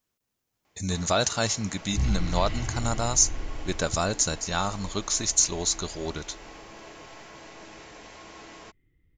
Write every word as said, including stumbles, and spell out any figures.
In den waldreichen Gebieten im Norden Kanadas wird der Wald seit Jahren rücksichtslos gerodet.